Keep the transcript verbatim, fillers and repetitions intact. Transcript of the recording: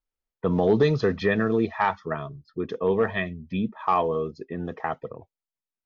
The moldings are generally half-rounds, which overhang deep hollows in the capital.